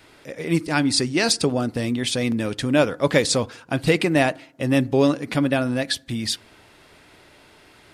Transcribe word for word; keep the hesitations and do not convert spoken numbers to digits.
anytime you say yes to one thing, you're saying no to another. Okay, so I'm taking that and then boiling, coming down to the next piece.